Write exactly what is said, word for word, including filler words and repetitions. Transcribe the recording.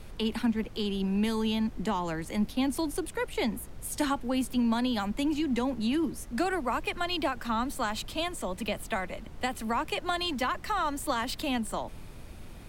eight hundred eighty million dollars in canceled subscriptions. Stop wasting money on things you don't use. Go to rocketmoney.com slash cancel to get started. That's rocketmoney.com slash cancel.